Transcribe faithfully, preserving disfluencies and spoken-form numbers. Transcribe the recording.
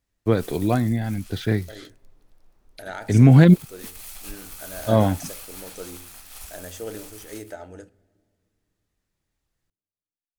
وقت أونلاين يعني أنت شايف. أيوه. أنا عكسك في المهم النقطة دي. إمم، أنا أنا آه. عكسك في النقطة دي. أنا شغلي ما فيهوش أي تعاملات